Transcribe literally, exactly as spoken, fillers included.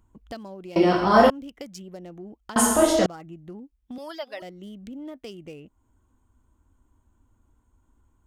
ಗುಪ್ತ ಮೌರ್ಯನ ಆರಂಭಿಕ ಜೀವನವು ಅಸ್ಪಷ್ಟವಾಗಿದ್ದು, ಮೂಲಗಳಲ್ಲಿ ಭಿನ್ನತೆಯಿದೆ.